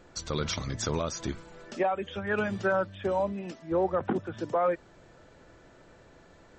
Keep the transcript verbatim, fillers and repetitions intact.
ostale članice vlasti. Ja lično vjerujem da će oni i ovoga puta se baviti